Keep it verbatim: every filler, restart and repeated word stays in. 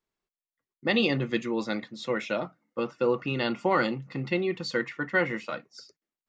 Many individuals and consortia, both Philippine and foreign, continue to search for treasure sites.